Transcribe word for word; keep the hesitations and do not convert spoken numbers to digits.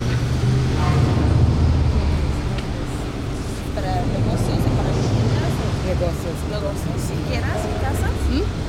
¿Para negocios o para viviendas? Negocios. ¿Negocios? ¿Sí quieras mi casa? ¿Mm?